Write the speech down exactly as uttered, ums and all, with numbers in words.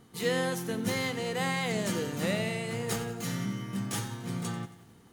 Just a minute and a half.